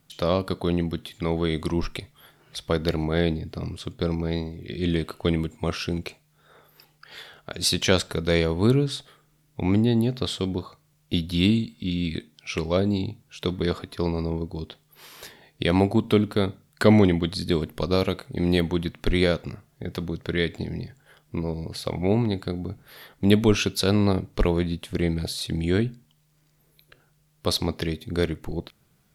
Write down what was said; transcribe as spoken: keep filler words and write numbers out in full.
Читал какой-нибудь новой игрушки, Спайдермене, там, Супермене или какой-нибудь машинке. А сейчас, когда я вырос, у меня нет особых идей и желаний, что бы я хотел на Новый год. Я могу только кому-нибудь сделать подарок, и мне будет приятно. Это будет приятнее мне. Но самому мне как бы... Мне больше ценно проводить время с семьей, посмотреть Гарри Поттер,